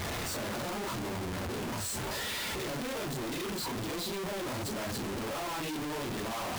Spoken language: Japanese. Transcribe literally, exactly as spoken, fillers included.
使い方も可能になっています。例えばですね、ネイルスコの電子リンファイが発売するドラマリングオイルは、